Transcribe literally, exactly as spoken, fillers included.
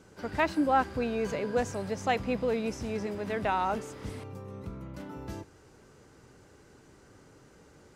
Percussion block, we use a whistle, just like people are used to using with their dogs.